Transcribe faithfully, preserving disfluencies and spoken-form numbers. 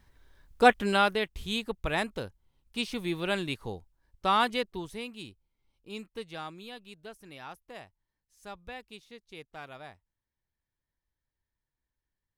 घटना दे ठीक परैंत्त किश विवरण लिखो तां जे तुसें गी इंतजामिया गी दस्सने आस्तै सब्भै किश चेतै र'वै।